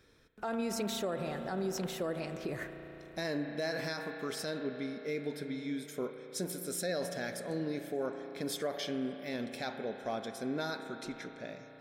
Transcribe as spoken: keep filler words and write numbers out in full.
I'm using shorthand. I'm using shorthand here. And that half a percent would be able to be used for, since it's a sales tax, only for construction and capital projects and not for teacher pay.